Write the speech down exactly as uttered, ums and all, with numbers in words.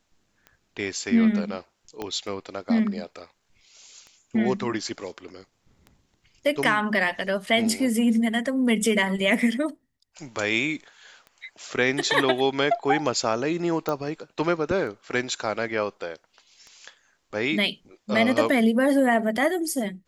Test से ही होता है हम्म। ना, उसमें उतना काम नहीं हम्म। आता। वो हम्म। थोड़ी सी प्रॉब्लम है। तो एक तुम। काम करा करो, फ्रेंच हम्म। क्यूजीन में ना तुम मिर्ची डाल दिया करो। भाई, फ्रेंच लोगों में कोई मसाला ही नहीं होता भाई। तुम्हें पता है फ्रेंच खाना क्या होता है भाई? नहीं, मैंने तो अ, पहली बार सुना है, पता है तुमसे।